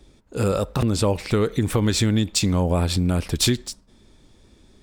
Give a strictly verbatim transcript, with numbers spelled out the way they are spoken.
эққарнисоорлу информационитсингоораасиннааллутик